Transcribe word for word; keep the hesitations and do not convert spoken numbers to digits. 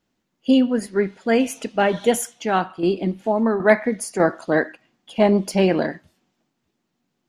He was replaced by disc jockey and former record store clerk Ken Taylor.